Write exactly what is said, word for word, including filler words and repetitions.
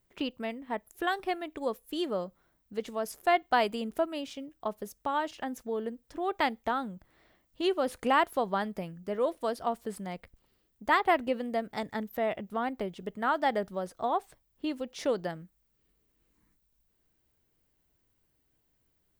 treatment had flung him into a fever, which was fed by the inflammation of his parched and swollen throat and tongue. He was glad for one thing: the rope was off his neck. That had given them an unfair advantage, but now that it was off, he would show them.